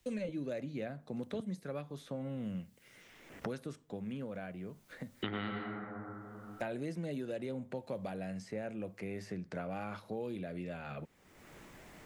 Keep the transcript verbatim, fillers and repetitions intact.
Eso me ayudaría, como todos mis trabajos son puestos con mi horario, uh-huh. tal vez me ayudaría un poco a balancear lo que es el trabajo y la vida